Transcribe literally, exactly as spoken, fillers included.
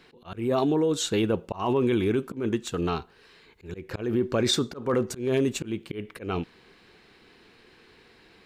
அறியாமலோ செய்த பாவங்கள் இருக்கும் என்று சொன்னால் எங்களை கழுவி பரிசுத்தப்படுத்துங்கன்னு சொல்லி கேட்க நாம்